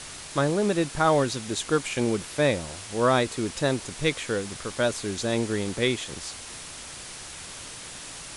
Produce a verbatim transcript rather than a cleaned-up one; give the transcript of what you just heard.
My limited powers of description would fail were I to attempt a picture of the professor's angry impatience.